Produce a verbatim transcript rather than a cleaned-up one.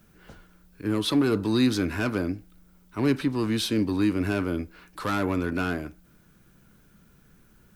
You know, somebody that believes in heaven, how many people have you seen believe in heaven cry when they're dying?